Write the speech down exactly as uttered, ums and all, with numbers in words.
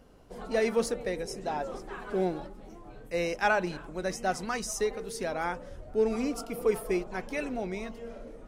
E aí você pega cidades como é, Araripe, uma das cidades mais secas do Ceará, por um índice que foi feito naquele momento,